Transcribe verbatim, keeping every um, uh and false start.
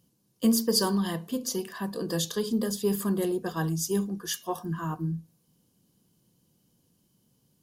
Insbesondere Herr Piecyk hat unterstrichen, dass wir von der Liberalisierung gesprochen haben.